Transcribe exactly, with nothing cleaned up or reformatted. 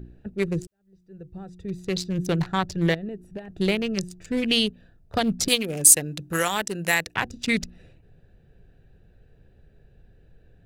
We've established in the past two sessions on how to learn. It's that learning is truly continuous and broad in that attitude